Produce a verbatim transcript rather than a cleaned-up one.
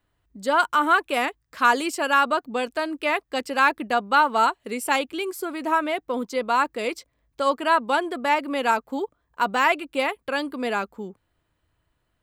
जँ अहाँकेँ खाली शराबक बर्तनकेँ कचराक डब्बा वा रिसाइक्लिंग सुविधामे पहुँचेबाक अछि तँ ओकरा बन्द बैगमे राखू आ बैगकेँ ट्रंकमे राखू।